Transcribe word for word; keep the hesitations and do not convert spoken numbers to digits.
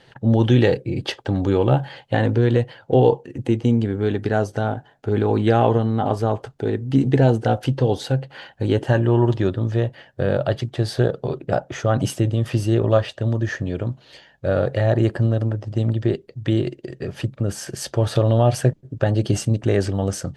umuduyla e, çıktım bu yola. Yani böyle o dediğin gibi böyle biraz daha böyle o yağ oranını azaltıp böyle bir, biraz daha fit olsak e, yeterli olur diyordum ve e, açıkçası o- ya, şu an istediğim fiziğe ulaştığımı düşünüyorum. E, Eğer yakınlarında dediğim gibi bir e, fitness spor salonu varsa bence kesinlikle yazılmalısın.